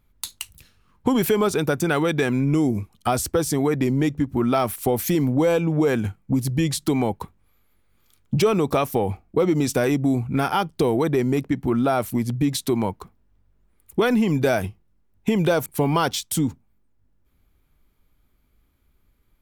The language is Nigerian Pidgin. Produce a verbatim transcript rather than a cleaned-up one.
Who be famous entertainer where them know as person where they make people laugh for film well well with big stomach? John Okafor, where be Mister Ibu, na actor where they make people laugh with big stomach. When him die, him die from March two.